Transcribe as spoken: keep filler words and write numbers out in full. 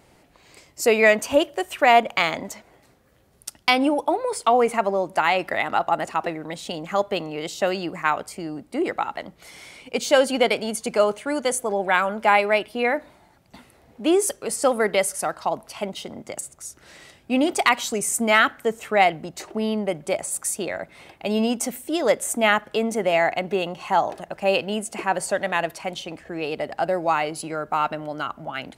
So you're going to take the thread end, and you almost always have a little diagram up on the top of your machine helping you to show you how to do your bobbin. It shows you that it needs to go through this little round guy right here. These silver discs are called tension discs. You need to actually snap the thread between the discs here, and you need to feel it snap into there and being held, okay? It needs to have a certain amount of tension created, otherwise your bobbin will not wind